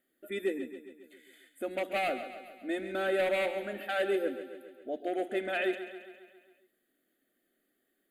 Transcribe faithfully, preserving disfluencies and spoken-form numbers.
في ذهنه. ثم قال: مما يراه من حالهم وطرق معي